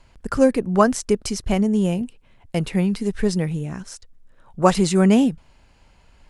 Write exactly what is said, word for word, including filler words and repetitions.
The clerk at once dipped his pen in the ink, and turning to the prisoner he asked, "What is your name?"